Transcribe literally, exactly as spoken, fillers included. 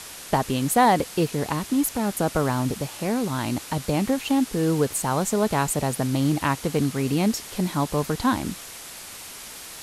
That being said, if your acne sprouts up around the hairline, a dandruff shampoo with salicylic acid as the main active ingredient can help over time.